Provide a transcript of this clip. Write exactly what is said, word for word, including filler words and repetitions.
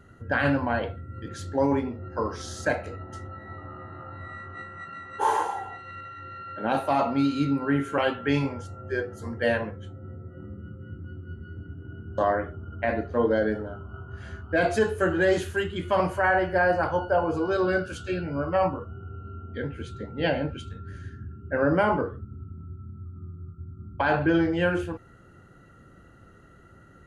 dynamite exploding per second. And I thought me eating refried beans did some damage. Sorry, had to throw that in there. That's it for today's Freaky Fun Friday, guys. I hope that was a little interesting. And remember, interesting, yeah, interesting. And remember, five billion years from